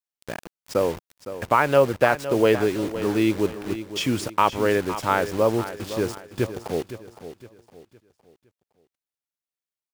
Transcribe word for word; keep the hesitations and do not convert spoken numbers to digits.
So, so if I know that that's the way the, the league would, would choose to operate at its highest levels, it's just difficult.